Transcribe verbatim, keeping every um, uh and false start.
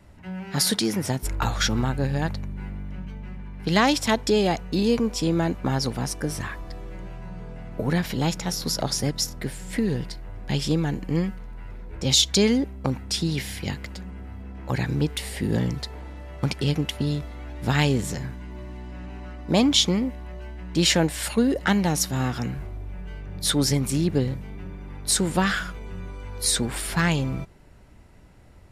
Hast du diesen Satz auch schon mal gehört? Vielleicht hat dir ja irgendjemand mal sowas gesagt. Oder vielleicht hast du es auch selbst gefühlt bei jemandem, der still und tief wirkt oder mitfühlend und irgendwie weise. Menschen, die schon früh anders waren, zu sensibel, zu wach, zu fein.